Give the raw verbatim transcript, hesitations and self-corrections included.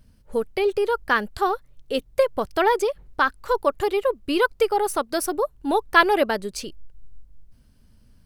ହୋଟେଲଟିର କାନ୍ଥ ଏତେ ପତଳା ଯେ ପାଖ କୋଠରୀରୁ ବିରକ୍ତିକର ଶବ୍ଦ ସବୁ ମୋ କାନରେ ବାଜୁଛି।